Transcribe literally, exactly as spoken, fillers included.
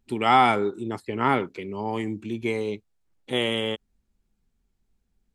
cultural y nacional que no implique eh,